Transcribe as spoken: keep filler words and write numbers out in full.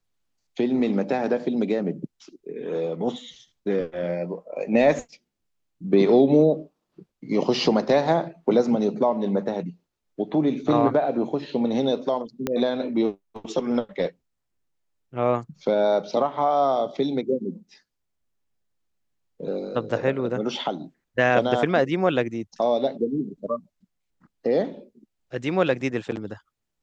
فيلم المتاهه ده فيلم جامد. آه، بص، آه، ناس بيقوموا يخشوا متاهه ولازم يطلعوا من المتاهه دي، وطول الفيلم اه بقى بيخشوا من هنا يطلعوا من هنا لا بيوصلوا للمكان. اه فبصراحه فيلم جامد، طب ده حلو آه، ده. ملوش حل. ده ده فانا فيلم قديم ولا جديد؟ اه لا جميل بصراحه. ايه؟ قديم ولا جديد الفيلم ده؟